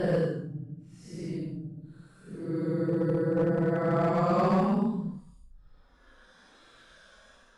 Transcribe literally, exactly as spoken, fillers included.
Girl.